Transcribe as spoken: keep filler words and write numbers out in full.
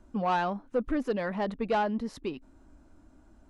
Meanwhile, the prisoner had begun to speak.